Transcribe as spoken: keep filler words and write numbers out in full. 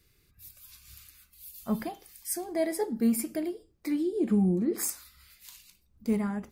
Okay, so there is a basically three rules. There are